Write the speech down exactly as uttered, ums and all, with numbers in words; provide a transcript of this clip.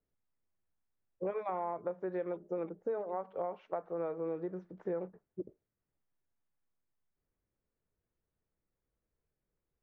Genau, dass sie dir mit so einer Beziehung oft aufschwatzt oder so eine Liebesbeziehung.